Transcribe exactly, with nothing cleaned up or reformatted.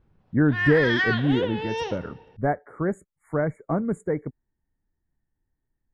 Your day immediately gets better. That crisp, fresh, unmistakable